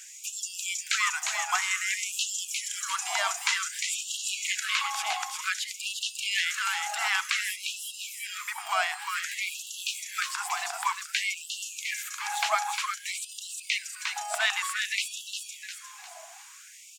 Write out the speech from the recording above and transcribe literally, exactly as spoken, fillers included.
Silence, silence.